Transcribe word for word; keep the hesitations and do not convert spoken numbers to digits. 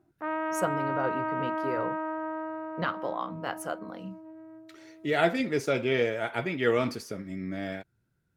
something about you could make you not belong that suddenly. Yeah, I think this idea, I think you're onto something there.